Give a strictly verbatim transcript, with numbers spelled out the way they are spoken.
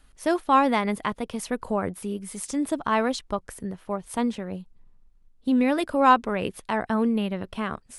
So far then as Ethicus records the existence of Irish books in the fourth century, he merely corroborates our own native accounts.